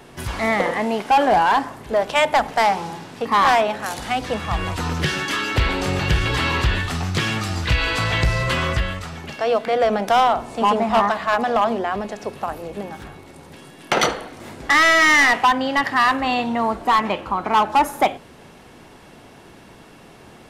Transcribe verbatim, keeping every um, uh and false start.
อ่าอันนี้ก็เหลือเหลือแค่แต่แต่งพริกไทยค่ะให้กลิ่นหอมก็ยกได้เลยมันก็จริงๆพอกระทะมันร้อนอยู่แล้วมันจะสุกต่ออีกนิดนึงอะค่ะอ่าตอนนี้นะคะเมนูจานเด็ดของเราก็เสร็จ